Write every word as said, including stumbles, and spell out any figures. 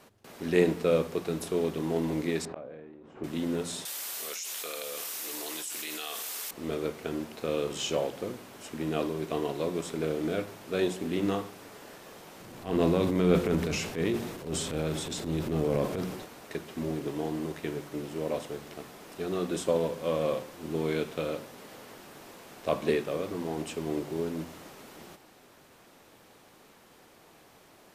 Lenta potencohet domthon mungesa e insulinës, është domthon insulina me veprim të zgjatër, insulina llojit analog ose levomer, dhe insulina analog me veprim të shpejtë ose si njëjtë në Europën, këtë muaj domthon nuk jemi furnizuar as me këtë. Janë disa lloje të tabletave, domthon që mungojnë